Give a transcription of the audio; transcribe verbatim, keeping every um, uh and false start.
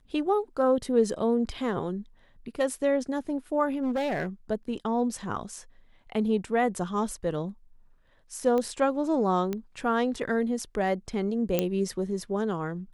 He won't go to his own town because there is nothing for him there but the almshouse, and he dreads a hospital. So struggles along, trying to earn his bread tending babies with his one arm,